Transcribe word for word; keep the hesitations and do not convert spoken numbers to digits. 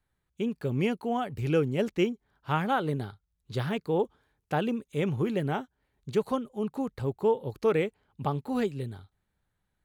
ᱤᱧ ᱠᱟᱹᱢᱤᱭᱟᱹ ᱠᱚᱣᱟᱜ ᱰᱷᱤᱞᱟᱹᱣ ᱧᱮᱞᱛᱮᱧ ᱦᱟᱦᱟᱲᱟᱜ ᱞᱮᱱᱟ ᱡᱟᱦᱟᱸᱭ ᱠᱚ ᱛᱟᱹᱞᱤᱢ ᱮᱢ ᱦᱩᱭ ᱞᱮᱱᱟ ᱡᱚᱠᱷᱚᱱ ᱩᱱᱠᱩ ᱴᱷᱟᱹᱣᱠᱟᱹ ᱚᱠᱛᱚ ᱨᱮ ᱵᱟᱝ ᱠᱚ ᱦᱮᱡ ᱞᱮᱱᱟ ᱾